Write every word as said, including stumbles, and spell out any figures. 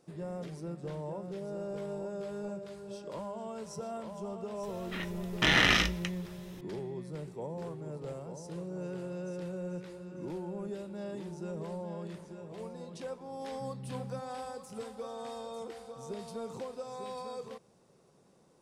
گر ز داغ شاه سر جدایی روز خانه رسه روی نیزه های اونی که بود تو قتلگاه ذکر خدا